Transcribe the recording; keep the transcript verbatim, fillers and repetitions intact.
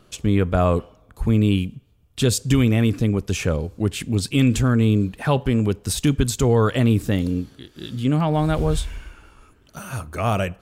me about Queenie just doing anything with the show, which was interning, helping with the Stupid Store, anything. Do you know how long that was? Oh, God. I